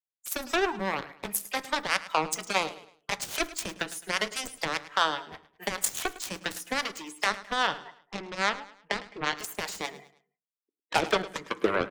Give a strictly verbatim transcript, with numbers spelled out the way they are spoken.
So learn more and schedule that call today at trip cheaper strategies dot com. That's trip cheaper strategies dot com. And now, back to our discussion. I don't think that there are